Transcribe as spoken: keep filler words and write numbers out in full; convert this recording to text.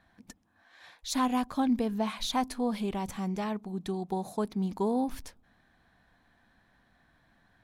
شرکان به وحشت و حیرت اندر بود و با خود می گفت